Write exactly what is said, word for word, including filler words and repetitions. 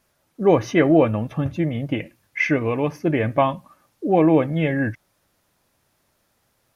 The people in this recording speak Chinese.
洛谢沃农村居民点是俄罗斯联邦沃罗涅日州